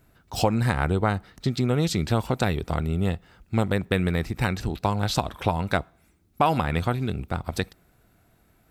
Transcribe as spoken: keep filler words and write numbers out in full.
ค้นหาด้วยว่าจริงๆแล้วนี่สิ่งที่เราเข้าใจอยู่ตอนนี้เนี่ยมันเป็นเป็นในทิศทางที่ถูกต้องและสอดคล้องกับเป้าหมายในข้อที่หนึ่งหรือเปล่า object